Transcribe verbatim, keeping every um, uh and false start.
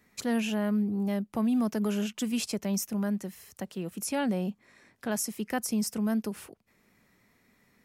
Myślę, że pomimo tego, że rzeczywiście te instrumenty w takiej oficjalnej klasyfikacji instrumentów